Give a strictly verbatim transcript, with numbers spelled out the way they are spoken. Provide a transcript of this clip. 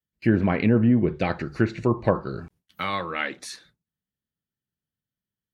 Here's my interview with Doctor Christopher Parker. All right.